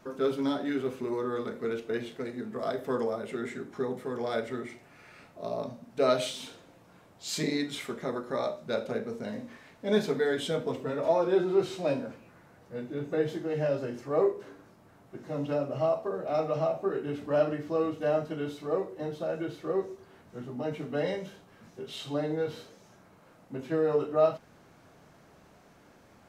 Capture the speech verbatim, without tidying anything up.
It does not use a fluid or a liquid. It's basically your dry fertilizers, your prilled fertilizers, uh, dust, seeds for cover crop, that type of thing. And it's a very simple spreader. All it is is a slinger. It, it basically has a throat that comes out of the hopper. Out of the hopper, it just gravity flows down to this throat. Inside this throat, there's a bunch of vanes that sling this material that drops.